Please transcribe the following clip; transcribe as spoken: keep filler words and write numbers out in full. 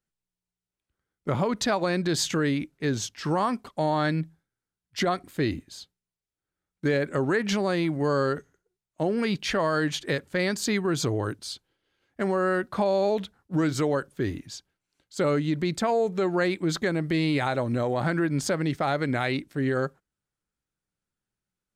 The hotel industry is drunk on junk fees that originally were only charged at fancy resorts and were called resort fees. So you'd be told the rate was going to be, I don't know, one hundred seventy-five dollars a night for your